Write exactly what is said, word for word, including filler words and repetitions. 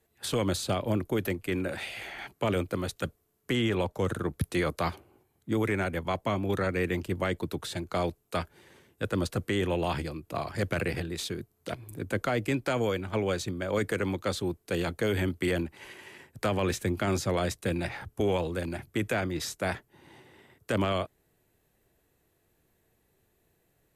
Suomessa on kuitenkin paljon tämmöistä piilokorruptiota juuri näiden vapaamuurareidenkin vaikutuksen kautta ja tämmöistä piilolahjontaa, epärehellisyyttä. Että kaikin tavoin haluaisimme oikeudenmukaisuutta ja köyhempien tavallisten kansalaisten puolen pitämistä. Tämä